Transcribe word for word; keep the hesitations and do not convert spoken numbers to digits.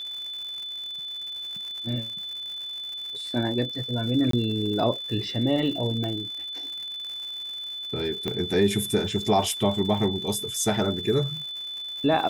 آه، بص انا اجابتي هتبقى بين ال- الشمال او الميل. طيب، ط- انت ايه، شفت شفت العرش بتاعه في البحر المتوسط في الساحل قبل كده؟ لا